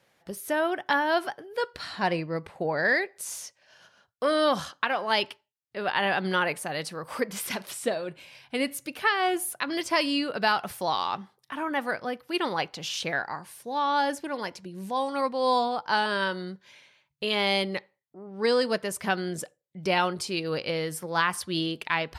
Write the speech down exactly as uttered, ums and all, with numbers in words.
episode of the Putty Report. Ugh, I don't like, I'm not excited to record this episode. And it's because I'm going to tell you about a flaw. I don't ever, like, we don't like to share our flaws. We don't like to be vulnerable. Um, and really what this comes down to is last week I